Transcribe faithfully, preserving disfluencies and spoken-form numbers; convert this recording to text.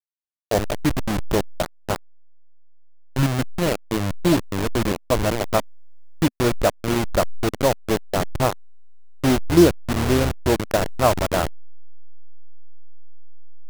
และที่ดีเกิดจากมีแค่เองผู้ถือประโยชน์เท่านั้นนะครับที่เคยจับมือกับคนนอกวงการข้าวถูกเลือดกินเนื้อวงการข้าวมานาน